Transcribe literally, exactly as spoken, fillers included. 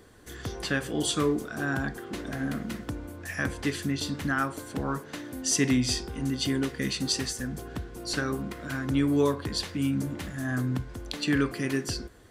So I've also uh, um, have definitions now for cities in the geolocation system. So uh, Newark is being um, geolocated